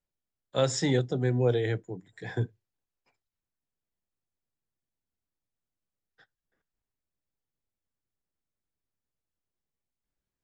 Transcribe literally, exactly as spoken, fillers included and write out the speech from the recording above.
Assim, eu também morei em República.